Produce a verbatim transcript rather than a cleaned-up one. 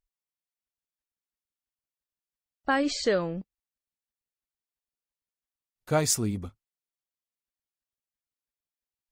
paixão, Kaislība,